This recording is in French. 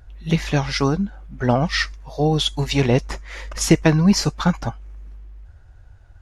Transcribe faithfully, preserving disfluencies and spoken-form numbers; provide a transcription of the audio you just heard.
Les fleurs jaunes, blanches, roses ou violettes s'épanouissent au printemps.